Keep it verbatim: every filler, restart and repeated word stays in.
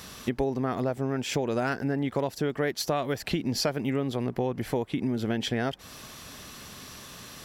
You bowled them out eleven runs short of that, and then you got off to a great start with Keaton, seventy runs on the board before Keaton was eventually out.